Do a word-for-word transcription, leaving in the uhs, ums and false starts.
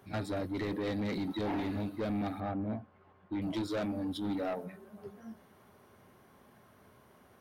ntihazagire bene ibyo bintu by'amahano winjiza mu nzu yawe.